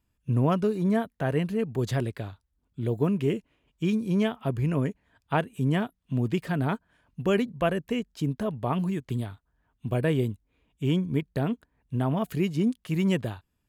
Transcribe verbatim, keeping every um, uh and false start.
ᱱᱚᱶᱟ ᱫᱚ ᱤᱧᱟᱹᱜ ᱛᱟᱨᱮᱱ ᱨᱮ ᱵᱳᱡᱷᱟ ᱞᱮᱠᱟ ᱾ ᱞᱚᱜᱚᱱ ᱜᱮ ᱤᱧ ᱤᱧᱟᱹᱜ ᱚᱵᱷᱤᱱᱚᱭ ᱟᱨ ᱤᱧᱟᱹᱜ ᱢᱩᱫᱤᱠᱷᱟᱱᱟ ᱵᱟᱹᱲᱤᱡ ᱵᱟᱨᱮᱛᱮ ᱪᱤᱱᱛᱟᱹ ᱵᱟᱝ ᱦᱩᱭᱩᱜ ᱛᱤᱧᱟᱹ ᱾ ᱵᱟᱰᱟᱭᱟᱹᱧ ᱤᱧ ᱢᱤᱫᱴᱟᱝ ᱱᱟᱶᱟ ᱯᱷᱨᱤᱡᱽ ᱤᱧ ᱠᱤᱨᱤᱧ ᱮᱫᱟ ᱾